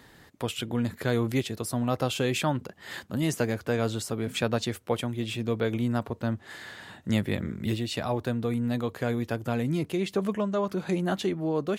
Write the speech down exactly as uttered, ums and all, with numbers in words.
poszczególnych krajów, wiecie, to są lata sześćdziesiąte. No nie jest tak jak teraz, że sobie wsiadacie w pociąg, jedziecie do Berlina, potem, nie wiem, jedziecie autem do innego kraju i tak dalej. Nie, kiedyś to wyglądało trochę inaczej, było dość